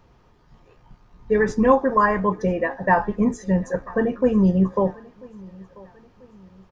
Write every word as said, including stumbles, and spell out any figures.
There is no reliable data about the incidence of clinically meaningful